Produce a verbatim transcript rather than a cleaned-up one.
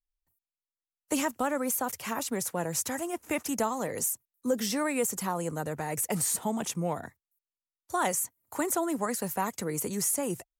They have buttery soft cashmere sweaters starting at fifty dollars, luxurious Italian leather bags, and so much more. Plus, Quince only works with factories that use safe,